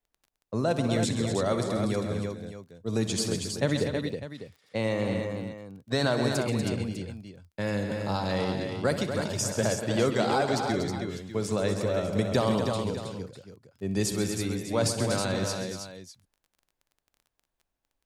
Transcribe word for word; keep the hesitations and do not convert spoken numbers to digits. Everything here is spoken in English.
eleven years ago, where I was doing yoga, yoga, yoga religiously, every day, every day, every day. And then I went to India, India, and I recognized that the yoga I was doing was like uh, McDonald's yoga, and this was the westernized